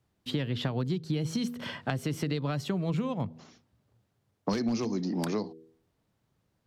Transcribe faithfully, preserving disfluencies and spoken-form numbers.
Richard Audier qui assiste à ces célébrations. Bonjour. Oui, bonjour Rudy, bonjour.